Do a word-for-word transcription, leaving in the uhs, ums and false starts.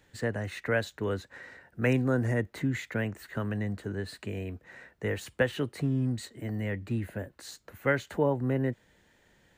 said I stressed was Mainland had two strengths coming into this game, their special teams and their defense. The first twelve minutes,